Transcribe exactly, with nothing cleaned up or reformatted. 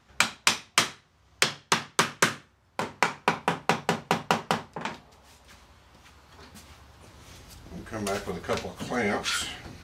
Come back with a couple of clamps.